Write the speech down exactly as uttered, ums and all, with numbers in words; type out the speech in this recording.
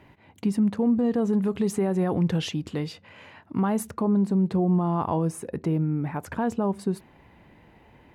Die Symptombilder sind wirklich sehr, sehr unterschiedlich. Meist kommen Symptome aus dem Herz-Kreislauf-System.